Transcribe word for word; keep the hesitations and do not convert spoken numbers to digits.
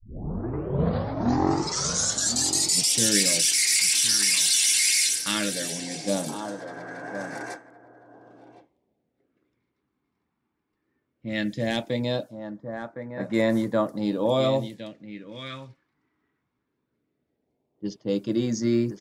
Material. Material. Out of there when you're done. Out of there when you're done. Hand tapping it. Hand tapping it. Again, you don't need oil. Again, you don't need oil. Just take it easy.